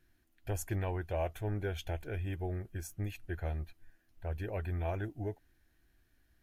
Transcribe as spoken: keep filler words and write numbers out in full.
Das genaue Datum der Stadterhebung ist nicht bekannt, da die originale Urkunde